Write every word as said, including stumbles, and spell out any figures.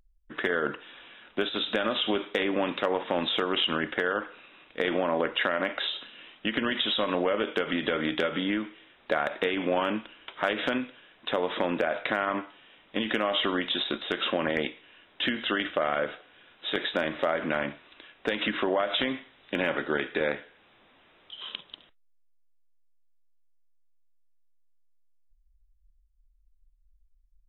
repaired. This is Dennis with A one Telephone Service and Repair, A one Electronics. You can reach us on the web at w w w dot a one dash telephone dot com, and you can also reach us at six one eight, two three five, six nine five nine. Thank you for watching, and have a great day.